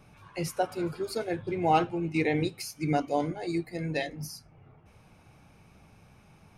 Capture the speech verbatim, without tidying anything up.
È stato incluso nel primo album di remix di Madonna "You Can Dance".